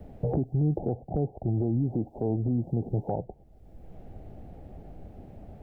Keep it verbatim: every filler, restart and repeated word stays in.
Techniques of testing were used for these microfobs.